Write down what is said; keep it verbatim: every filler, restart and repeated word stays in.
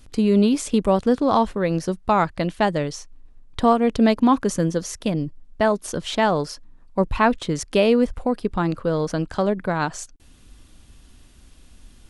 To Eunice he brought little offerings of bark and feathers, taught her to make moccasins of skin, belts of shells, or pouches gay with porcupine quills and coloured grass.